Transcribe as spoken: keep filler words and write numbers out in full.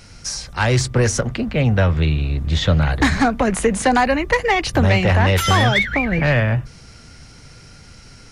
A expressão, quem que ainda vê dicionário? Pode ser dicionário na internet também, na internet, tá? Né? Pode, pode. É.